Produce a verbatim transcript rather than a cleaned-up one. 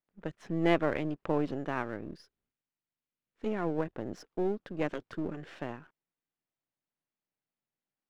but never any poisoned arrows. They are weapons altogether too unfair.